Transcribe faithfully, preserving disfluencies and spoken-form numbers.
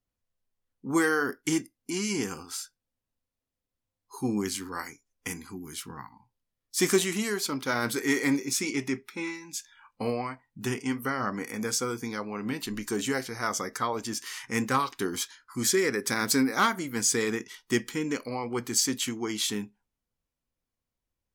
where it is who is right and who is wrong. See, because you hear sometimes, and see, it depends on the environment. And that's the other thing I want to mention, because you actually have psychologists and doctors who say it at times, and I've even said it, depending on what the situation